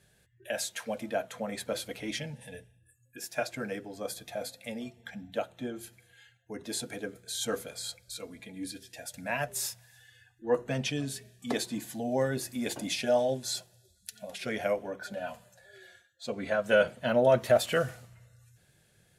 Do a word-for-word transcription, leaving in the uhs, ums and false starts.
S twenty point twenty specification, and it, this tester enables us to test any conductive or dissipative surface. So we can use it to test mats, workbenches, E S D floors, E S D shelves. I'll show you how it works now. So we have the analog tester.